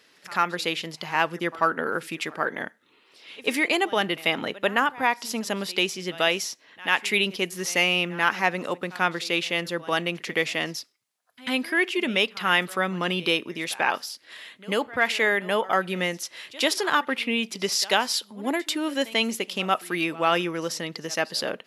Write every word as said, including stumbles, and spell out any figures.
conversations to have with your partner or future partner. If you're in a blended family, but not practicing some of Stacy's advice, not treating kids the same, not having open conversations or blending traditions, I encourage you to make time for a money date with your spouse. No pressure, no arguments, just an opportunity to discuss one or two of the things that came up for you while you were listening to this episode.